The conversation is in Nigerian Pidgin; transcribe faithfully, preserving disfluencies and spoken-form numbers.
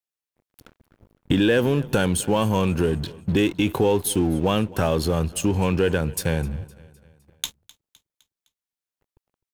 eleven times one hundred dey equal to one thousand two hundred ten.